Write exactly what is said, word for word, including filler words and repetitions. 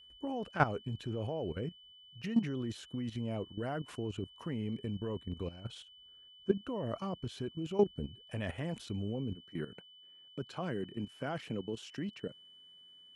crawled out into the hallway, gingerly squeezing out ragfuls of cream in broken glass. The door opposite was opened, and a handsome woman appeared, attired in fashionable street dress.